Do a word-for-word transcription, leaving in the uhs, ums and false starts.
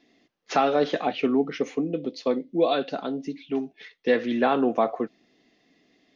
Zahlreiche archäologische Funde bezeugen uralte Ansiedlungen der Wilanova-Kultur.